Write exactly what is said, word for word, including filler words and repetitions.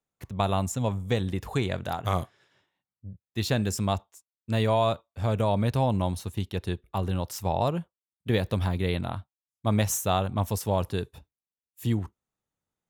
balansen var väldigt skev där. Ja. Det kändes som att när jag hörde av mig till honom så fick jag typ aldrig något svar. Du vet de här grejerna. Man mässar, man får svar typ fjorton